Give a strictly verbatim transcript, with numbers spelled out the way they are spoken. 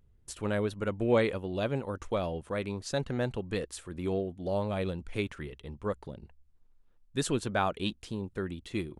when I was but a boy of eleven or twelve, writing sentimental bits for the old Long Island Patriot in Brooklyn. This was about eighteen thirty-two.